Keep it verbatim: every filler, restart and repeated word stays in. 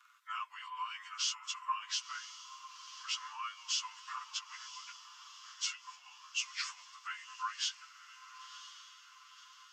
Now we are lying in a sort of ice bay. There is a mile or so of path to windward, and two corners which form the bay embracing it.